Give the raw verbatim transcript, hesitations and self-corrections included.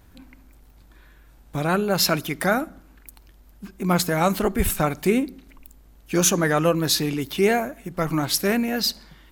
Παράλληλα, σαρκικά, είμαστε άνθρωποι φθαρτοί και όσο μεγαλώνουμε σε ηλικία υπάρχουν ασθένειες